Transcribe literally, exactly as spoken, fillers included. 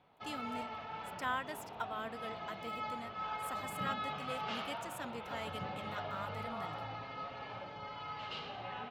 ത്തിയൊന്നിൽ Stardust അവാർഡുകൾ അദ്ദേഹത്തിന് സഹസ്രാബ്ദത്തിലെ മികച്ച സംവിധായകൻ എന്ന ആദരം നൽകി.